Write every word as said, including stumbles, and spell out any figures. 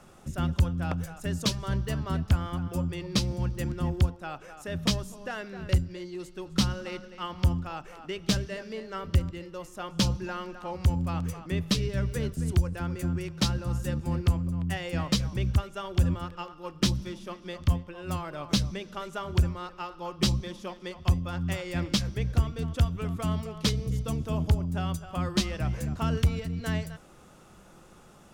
Sakota. Say some man them a talk, but me know them no water. Say first time bed me used to call it a mocha. The girl them in a bed in dust and bubble and come up. Me favorite soda me we call her seven up. Hey, me concern with my I go do fi shut me up, Lord. Me concern with my I go do me shut me up. Hey, me come me travel from Kingston to Hotel Parade. Call late night.